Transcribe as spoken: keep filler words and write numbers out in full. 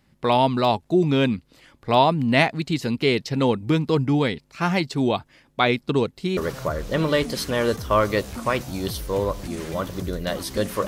ปลอมหลอกกู้เงินพร้อมแนะวิธีสังเกตโฉนดเบื้องต้นด้วยถ้าให้ชัวร์ไปตรวจที่ required emulate to snare the target quite useful you want to be doing that it's good for